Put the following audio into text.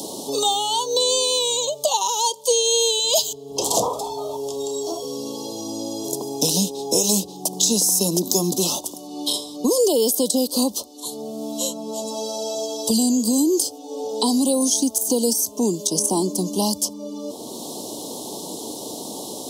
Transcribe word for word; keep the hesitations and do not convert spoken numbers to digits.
Mami, tati! Eli, Eli, ce se întâmplă? Unde este Jacob? Plângând, am reușit să le spun ce s-a întâmplat.